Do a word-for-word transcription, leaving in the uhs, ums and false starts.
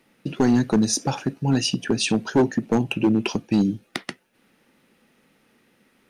Les citoyens connaissent parfaitement la situation préoccupante de notre pays.